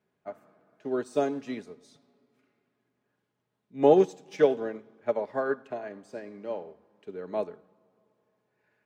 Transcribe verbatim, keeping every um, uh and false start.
to her son Jesus. Most children have a hard time saying no to their mother.